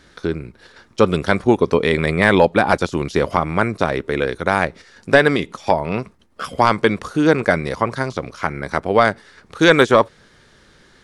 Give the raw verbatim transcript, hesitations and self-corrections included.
ขึ้นจนถึงขั้นพูดกับตัวเองในแง่ลบและอาจจะสูญเสียความมั่นใจไปเลยก็ได้ไดนามิกของความเป็นเพื่อนกันเนี่ยค่อนข้างสำคัญนะครับเพราะว่าเพื่อนโดยเฉพาะ